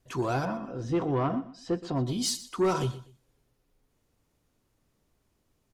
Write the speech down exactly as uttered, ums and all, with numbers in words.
Thouars zéro un sept cent dix Thoiry